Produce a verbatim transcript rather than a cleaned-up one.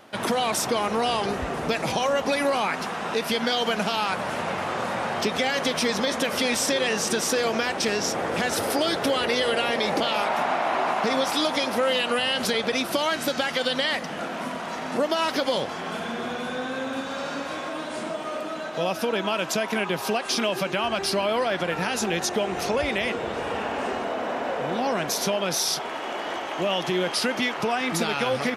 A cross gone wrong, but horribly right if you're Melbourne Heart. Gigantic, who's missed a few sitters to seal matches, has fluked one here at A A M I Park. He was looking for Ian Ramsey, but he finds the back of the net. Remarkable. Well, I thought he might have taken a deflection off Adama Traore, but it hasn't. It's gone clean in. Lawrence Thomas. Well, do you attribute blame to no. the goalkeeper?